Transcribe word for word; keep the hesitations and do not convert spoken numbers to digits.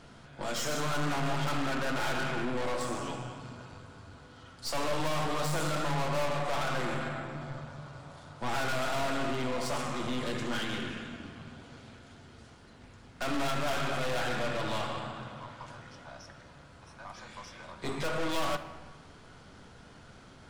وأشهد أن محمدا عبده ورسوله صلى الله وسلم وبارك عليه وعلى آله وصحبه أجمعين. أما بعد فيا عباد الله اتقوا الله